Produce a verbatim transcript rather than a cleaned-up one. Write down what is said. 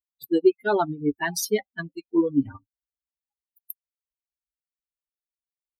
Es dedica a la militància anticolonial.